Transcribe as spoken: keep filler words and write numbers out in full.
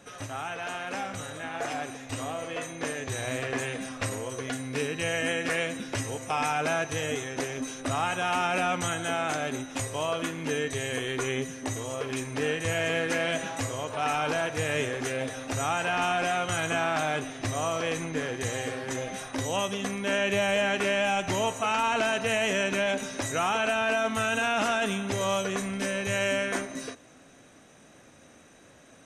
Radha Raman Govind Jai Jai Govind Jai Jai Gopal Jai Jai Radha Raman Govind Jai Jai Govind Jai Jai Gopal Jai Jai Radha Raman Govind Jai Jai Govind Jai Jai Gopal Jai Jai Radha Raman Hari Govind Jai